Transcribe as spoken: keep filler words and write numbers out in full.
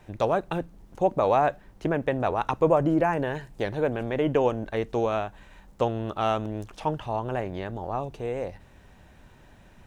แต่ว่าพวกแบบว่าที่มันเป็นแบบว่า upper body ได้นะอย่างถ้าเกิดมันไม่ได้โดนไอตัวตรงช่องท้องอะไรอย่างเงี้ยหมอว่าโอเค